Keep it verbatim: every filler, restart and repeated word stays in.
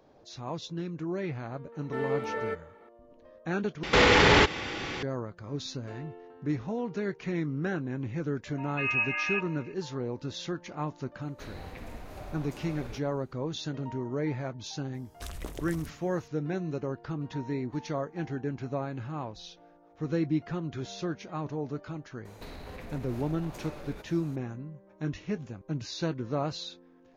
house named Rahab, and lodged there. And it was Jericho, saying, Behold, there came men in hither tonight of the children of Israel to search out the country. And the king of Jericho sent unto Rahab, saying, Bring forth the men that are come to thee, which are entered into thine house, for they be come to search out all the country. And the woman took the two men, and hid them, and said thus,